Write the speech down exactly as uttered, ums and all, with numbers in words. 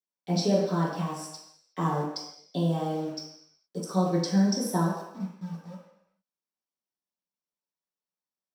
and she had a podcast out, and it's called Return to Self. Mm-hmm.